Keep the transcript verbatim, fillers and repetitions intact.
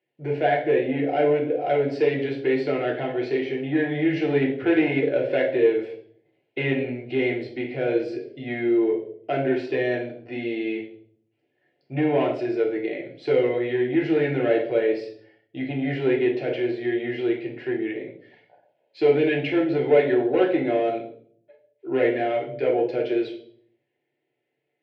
The fact that you, I would, I would say just based on our conversation, you're usually pretty effective in games because you understand the nuances of the game. So you're usually in the right place. You can usually get touches. You're usually contributing. So then in terms of what you're working on right now, double touches,